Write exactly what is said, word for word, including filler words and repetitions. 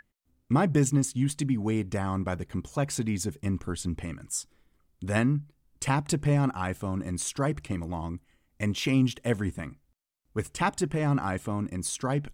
My business used to be weighed down by the complexities of in-person payments. Then, Tap to Pay on iPhone and Stripe came along and changed everything. With Tap to Pay on iPhone and Stripe,